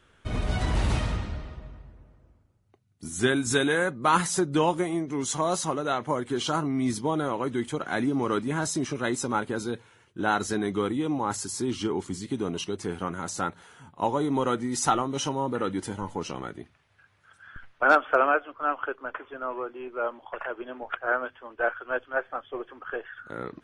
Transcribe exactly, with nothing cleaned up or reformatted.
زلزله بحث داغ این روزهاست. حالا در پارک شهر میزبان آقای دکتر علی مرادی هستیم، ایشون رئیس مرکز لرزه‌نگاری مؤسسه ژئوفیزیک دانشگاه تهران هستن. آقای مرادی سلام به شما، به رادیو تهران خوش آمدید. منم سلام عرض میکنم خدمت جناب عالی و مخاطبین محترمتون. در خدمتتون هستم. صبحتون بخیر.